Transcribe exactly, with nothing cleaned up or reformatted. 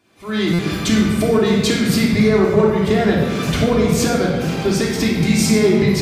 three to forty-two C P A report Buchanan, twenty-seven to sixteen D C A.